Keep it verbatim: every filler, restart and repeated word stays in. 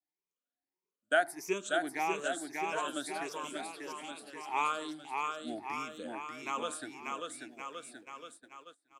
That's essentially That's what God, essentially what God promised. His promise. I, I will be there. Now listen. Now listen. Now listen. Now listen. Now listen.